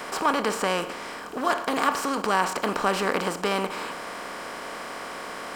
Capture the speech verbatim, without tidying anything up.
Just wanted to say what an absolute blast and pleasure it has been